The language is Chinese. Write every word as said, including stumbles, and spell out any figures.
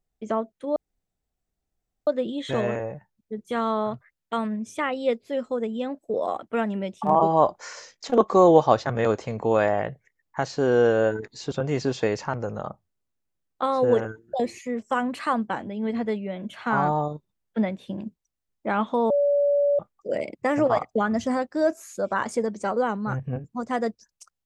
比较多的一首对，就叫嗯夏夜最后的烟火，不知道你有没有听过？哦，这个歌我好像没有听过诶，它是是整体是谁唱的呢？哦，我听是的是翻唱版的，因为它的原唱哦，不能听。然后对，但是我挺好，喜欢的是它的歌词吧，写的比较浪漫，然嗯哼，后它的